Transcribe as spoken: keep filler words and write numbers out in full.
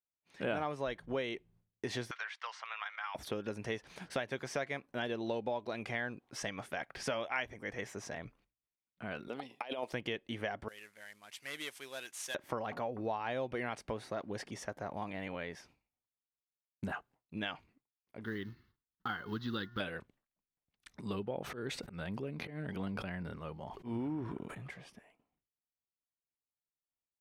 Yeah. And I was like, wait, it's just that there's still some in my mouth, so it doesn't taste. So I took a second, and I did Lowball Glencairn, same effect. So I think they taste the same. All right, let me. I don't think it evaporated very much. Maybe if we let it sit for like a while, but you're not supposed to let whiskey set that long anyways. No. No. Agreed. All right, what'd you like better? Lowball first and then Glencairn, or Glencairn then Lowball? Ooh, interesting.